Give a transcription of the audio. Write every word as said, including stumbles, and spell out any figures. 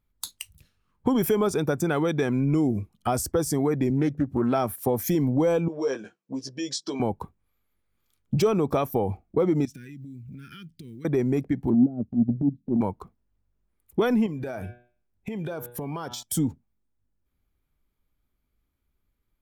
Who be famous entertainer wey dem know as person wey dey make people laugh for film well well with big stomach? John Okafor wey be Mister Ibu na actor wey dey make people laugh with big stomach. When him die, him die for March two.